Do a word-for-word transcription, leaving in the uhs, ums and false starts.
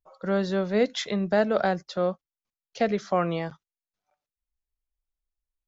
Rozovich in Palo Alto, California.